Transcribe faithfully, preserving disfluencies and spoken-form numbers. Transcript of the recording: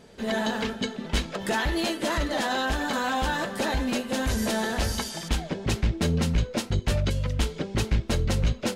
Kaniganda, kaniganda.